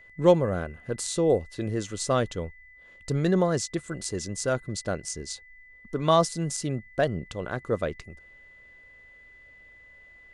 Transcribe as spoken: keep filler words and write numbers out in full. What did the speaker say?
Romerin had sought, in his recital, to minimize differences in circumstances, but Marsden seemed bent on aggravating them.